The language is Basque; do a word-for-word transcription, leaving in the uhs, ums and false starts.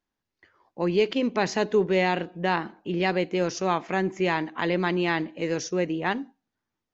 Horiekin pasatu behar da hilabete osoa Frantzian, Alemanian edo Suedian?